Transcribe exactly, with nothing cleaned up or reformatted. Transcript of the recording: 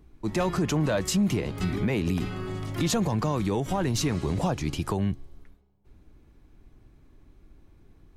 雕刻中的经典与魅力。以上广告由花莲县文化局提供。